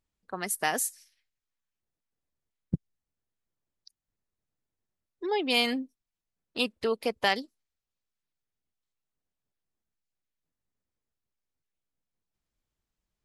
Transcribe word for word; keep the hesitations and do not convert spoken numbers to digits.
¿Cómo estás? Muy bien. ¿Y tú qué tal?